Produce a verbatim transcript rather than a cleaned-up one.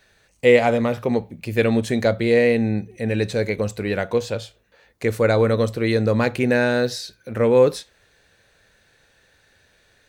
Eh, además, como que hicieron mucho hincapié en, en el hecho de que construyera cosas, que fuera bueno construyendo máquinas, robots.